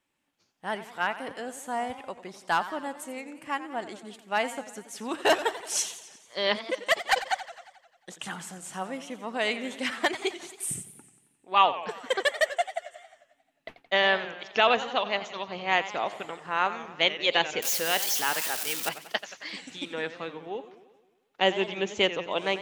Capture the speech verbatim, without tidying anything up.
Ja, die Frage ist halt, ob ich davon erzählen kann, weil ich nicht weiß, ob sie zuhört. Äh. Ich glaube, sonst habe ich die Woche eigentlich gar nichts. Wow. ähm, ich glaube, es ist auch erst eine Woche her, als wir aufgenommen haben. Wenn ihr das jetzt hört, ich lade gerade nebenbei das, die neue Folge hoch. Also die müsste jetzt auch online